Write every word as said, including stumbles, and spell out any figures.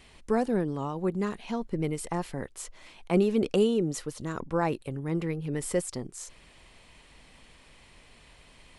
brother-in-law would not help him in his efforts, and even Ames was not bright in rendering him assistance.